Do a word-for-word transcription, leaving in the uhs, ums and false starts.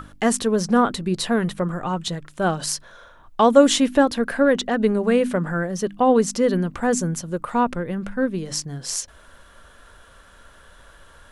Esther was not to be turned from her object thus, although she felt her courage ebbing away from her as it always did in the presence of the Cropper imperviousness.